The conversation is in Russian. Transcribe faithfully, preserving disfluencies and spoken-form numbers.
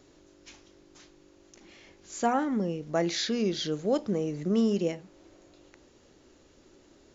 самые большие животные в мире